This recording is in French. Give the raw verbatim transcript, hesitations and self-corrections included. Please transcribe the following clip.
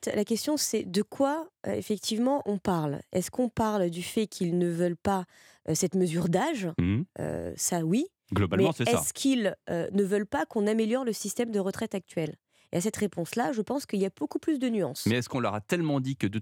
la question c'est de quoi euh, effectivement on parle. Est-ce qu'on parle du fait qu'ils ne veulent pas euh, cette mesure d'âge ? mmh. euh, Ça oui. Globalement, mais c'est ça. Est-ce qu'ils euh, ne veulent pas qu'on améliore le système de retraite actuel ? Et à cette réponse-là, je pense qu'il y a beaucoup plus de nuances. Mais est-ce qu'on leur a tellement dit que de